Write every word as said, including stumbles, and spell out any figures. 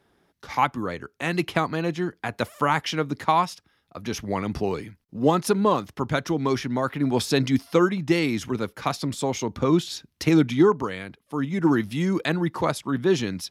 copywriter, and account manager at the fraction of the cost of just one employee. Once a month, Perpetual Motion Marketing will send you thirty days worth of custom social posts tailored to your brand for you to review and request revisions